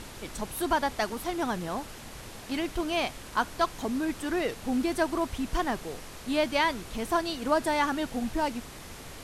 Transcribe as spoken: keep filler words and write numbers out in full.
접수받았다고 설명하며 이를 통해 악덕 건물주를 공개적으로 비판하고 이에 대한 개선이 이루어져야 함을 공표하기